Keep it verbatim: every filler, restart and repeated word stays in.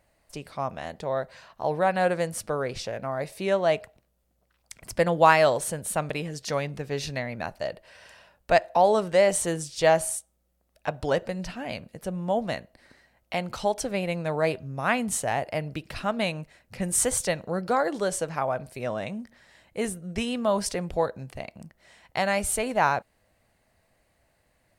comment, or I'll run out of inspiration, or I feel like it's been a while since somebody has joined the visionary method. But all of this is just a blip in time. It's a moment. And cultivating the right mindset and becoming consistent regardless of how I'm feeling is the most important thing. And I say that